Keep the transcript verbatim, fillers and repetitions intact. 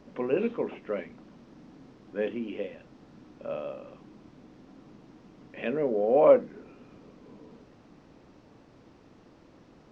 political strength that he had. Uh, Henry Ward